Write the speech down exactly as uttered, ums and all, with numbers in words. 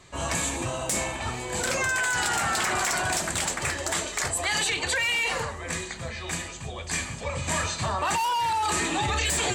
Следующий, держи!